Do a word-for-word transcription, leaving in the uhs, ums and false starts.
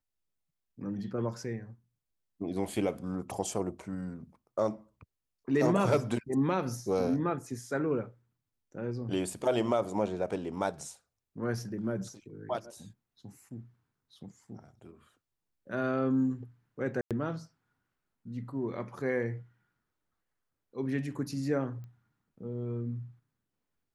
On ne me dit pas Marseille, hein. Ils ont fait la- le transfert le plus in- Les Mavs, incroyable de... les Mavs, les Ouais. Mavs, c'est salaud là. T'as raison. Les... C'est pas les Mavs, moi je les appelle les Mads. Ouais, c'est des Mads. C'est euh, Ils sont, What? ils sont fous. Ils sont fous. Ah, de ouf. Euh, ouais, t'as les Mavs. Du coup, après, objet du quotidien. euh,